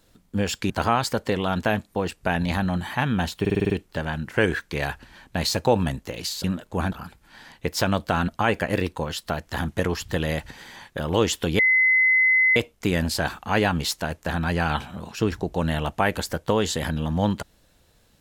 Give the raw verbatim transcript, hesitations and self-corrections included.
myöskin haastatellaan tämän poispäin, niin hän on hämmästyttävän röyhkeä näissä kommenteissa, kun hän että sanotaan aika erikoista, että hän perustelee loistojettiensä ajamista, että hän ajaa suihkukoneella paikasta toiseen, hänellä on monta